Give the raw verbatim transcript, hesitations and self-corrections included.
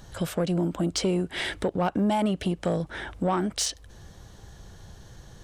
forty-one point two, but what many people want